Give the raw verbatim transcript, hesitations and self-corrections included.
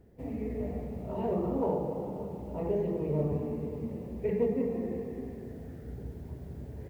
I don't know. I guess if we have